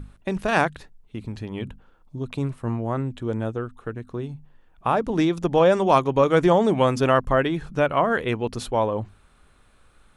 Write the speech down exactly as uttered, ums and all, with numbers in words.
In fact," he continued, looking from one to another critically, "I believe the boy and the Woggle-Bug are the only ones in our party that are able to swallow."